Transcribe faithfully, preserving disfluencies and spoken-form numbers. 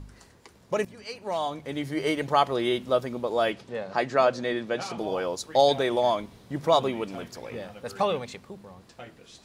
But if you ate wrong, and if you ate improperly, you ate nothing but like yeah. hydrogenated vegetable oils all day long, you probably wouldn't live till eight. Yeah, that's probably what makes you poop wrong.